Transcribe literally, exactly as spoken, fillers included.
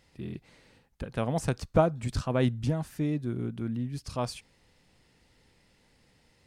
Et tu as vraiment cette patte du travail bien fait de, de l'illustration.